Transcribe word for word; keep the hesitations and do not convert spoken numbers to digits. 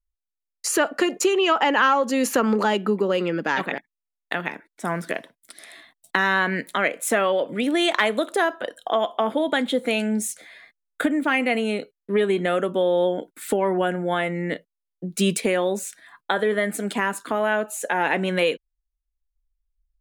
So continue, and I'll do some like Googling in the background. Okay, okay. Sounds good. Um, all right. So really, I looked up a, a whole bunch of things, couldn't find any really notable four one one details other than some cast callouts. Uh, I mean, they